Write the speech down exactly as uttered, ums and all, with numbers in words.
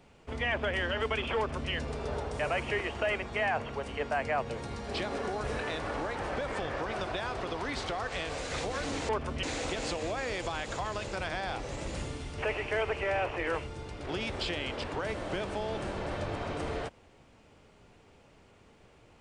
Gas right here. Everybody short from here. Yeah, make sure you're saving gas when you get back out there. Jeff Gordon and Greg Biffle bring them down for the restart, and Gordon short from here gets away by a car length and a half. Taking care of the gas here. Lead change. Greg Biffle